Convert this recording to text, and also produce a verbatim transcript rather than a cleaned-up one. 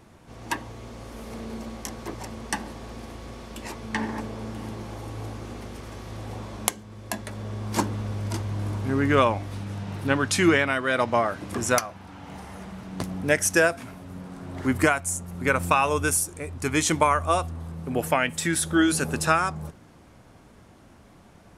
Here we go. Number two anti-rattle bar is out. Next step, we've got we got to follow this division bar up, and we'll find two screws at the top.